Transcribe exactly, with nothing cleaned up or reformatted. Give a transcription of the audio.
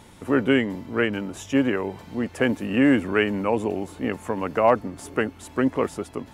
If we're doing rain in the studio, we tend to use rain nozzles, you know, from a garden spring sprinkler system.